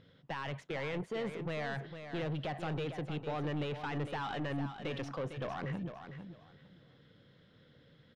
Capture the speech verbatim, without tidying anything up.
bad experiences, bad experiences where, where, you know, he gets on dates with people and then they find this out and then they just close the door on him.